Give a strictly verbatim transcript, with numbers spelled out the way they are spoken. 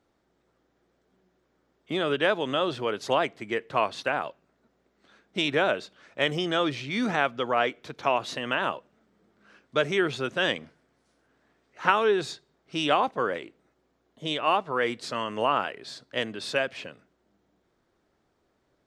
You know, the devil knows what it's like to get tossed out. He does. And he knows you have the right to toss him out. But here's the thing. How does he operate? He operates on lies and deception.